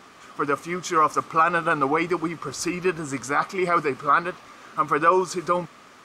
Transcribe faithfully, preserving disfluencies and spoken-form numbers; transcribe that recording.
for the future of the planet, and the way that we proceeded is exactly how they planned it. And for those who don't